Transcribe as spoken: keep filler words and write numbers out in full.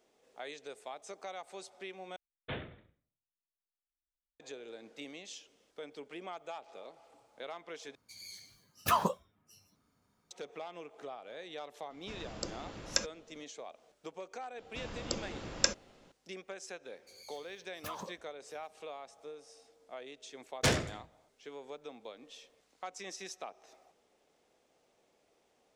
aici de față, care a fost primul meu alegerile în Timiș. Pentru prima dată eram președinte niște planuri clare, iar familia mea stă în Timișoara. După care prietenii mei din P S D, colegi de-ai noștri care se află astăzi aici în fața mea și vă văd în bănci, ați insistat.